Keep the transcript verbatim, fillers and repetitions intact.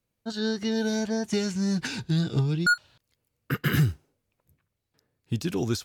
He did all this